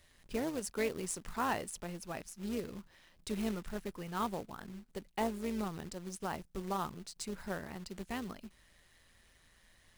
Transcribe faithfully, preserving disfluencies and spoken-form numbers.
Pierre was greatly surprised by his wife's view, to him a perfectly novel one, that every moment of his life belonged to her and to the family.